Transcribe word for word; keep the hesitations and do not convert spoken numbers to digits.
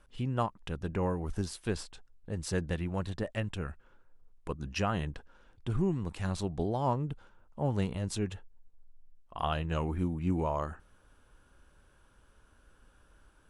He knocked at the door with his fist and said that he wanted to enter, but the giant, to whom the castle belonged, only answered, "I know who you are."